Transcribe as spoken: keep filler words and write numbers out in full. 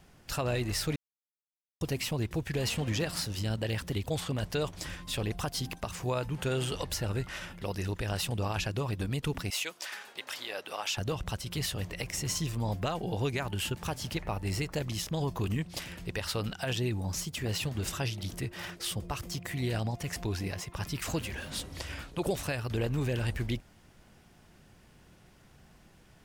Le travail des solidaires de protection des populations du Gers vient d'alerter les consommateurs sur les pratiques parfois douteuses observées lors des opérations de rachat d'or et de métaux précieux. Les prix de rachat d'or pratiqués seraient excessivement bas au regard de ceux pratiqués par des établissements reconnus. Les personnes âgées ou en situation de fragilité sont particulièrement exposées à ces pratiques frauduleuses. Nos confrères de la Nouvelle République